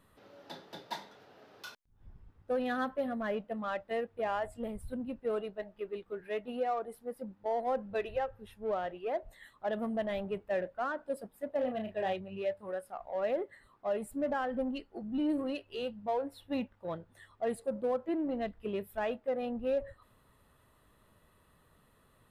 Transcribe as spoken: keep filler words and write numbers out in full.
तो यहाँ पे हमारी टमाटर, प्याज, लहसुन की प्योरी बनके बिल्कुल रेडी है और इसमें से बहुत बढ़िया खुशबू आ रही है। और अब हम बनाएंगे तड़का। तो सबसे पहले मैंने कढ़ाई में लिया थोड़ा सा ऑयल और इसमें डाल देंगी उबली हुई एक बाउल स्वीट कॉर्न और इसको दो तीन मिनट के लिए फ्राई करेंगे।